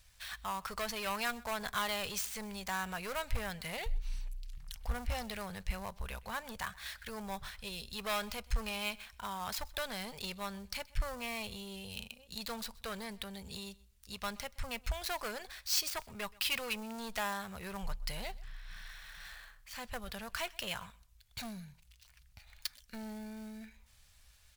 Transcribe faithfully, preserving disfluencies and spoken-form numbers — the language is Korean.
어, 그것의 영향권 아래 있습니다. 막 이런 표현들. 그런 표현들을 오늘 배워보려고 합니다. 그리고 뭐 이, 이번 태풍의 어, 속도는 이번 태풍의 이 이동 속도는 또는 이 이번 태풍의 풍속은 시속 몇 킬로입니다. 뭐 이런 것들 살펴보도록 할게요. 음.